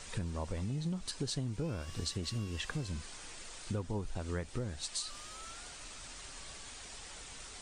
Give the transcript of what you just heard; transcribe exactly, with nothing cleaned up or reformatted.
Can robin is not the same bird as his English cousin, though both have red breasts.